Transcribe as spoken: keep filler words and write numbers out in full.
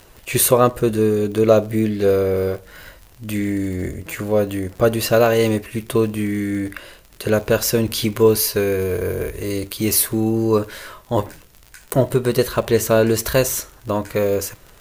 Tu sors un peu de, de la bulle euh, du, tu vois, du, pas du salarié, mais plutôt du, de la personne qui bosse euh, et qui est sous, on, on peut peut-être appeler ça le stress. Donc, euh, c'est